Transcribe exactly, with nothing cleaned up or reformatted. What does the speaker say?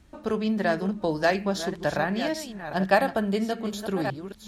provindrà d'un pou d'aigües subterrànies encara pendent de construir.